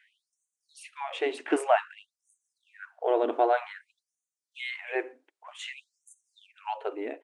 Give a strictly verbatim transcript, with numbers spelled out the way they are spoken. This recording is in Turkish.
Şey işte Kızılay'dayım. Oraları falan gezdik. Bir rap rota diye.